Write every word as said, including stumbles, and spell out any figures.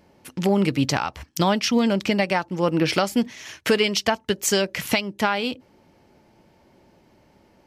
Wohngebiete ab. Neun Schulen und Kindergärten wurden geschlossen. Für den Stadtbezirk Fengtai